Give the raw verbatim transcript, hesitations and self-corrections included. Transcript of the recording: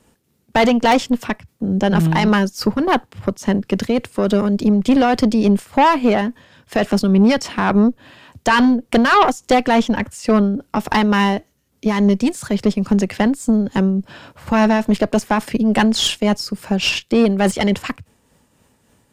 bei den gleichen Fakten dann mhm. auf einmal zu hundert Prozent gedreht wurde und ihm die Leute, die ihn vorher für etwas nominiert haben, dann genau aus der gleichen Aktion auf einmal ja eine dienstrechtlichen Konsequenzen ähm, vorwerfen. Ich glaube, das war für ihn ganz schwer zu verstehen, weil sich an den Fakten